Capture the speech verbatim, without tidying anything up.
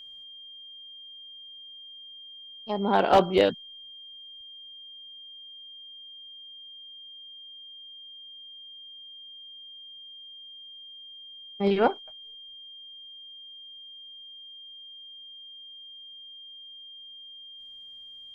يا نهار ابيض. ايوه.